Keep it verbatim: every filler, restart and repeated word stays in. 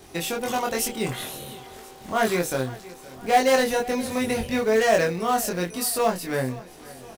Deixa eu tentar matar esse aqui. Mais, desgraçado. Galera, já temos uma Enderpeel, galera. Nossa, velho, que sorte, velho.